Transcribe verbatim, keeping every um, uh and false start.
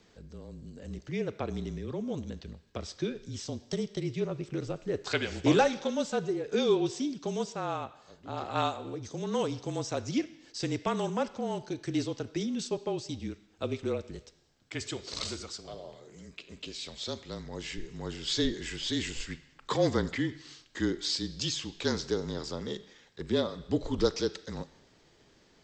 Elle n'est plus parmi les meilleurs au monde maintenant, parce qu'ils sont très très durs avec leurs athlètes. Très bien, et là, ils commencent à, eux aussi, ils commencent à, à, à, ils commencent, non, ils commencent à dire, ce n'est pas normal que, que les autres pays ne soient pas aussi durs avec leurs athlètes. Question. Alors, une, une question simple. Hein. Moi, je, moi je, sais, je sais, je suis convaincu que ces dix ou quinze dernières années, eh bien, beaucoup d'athlètes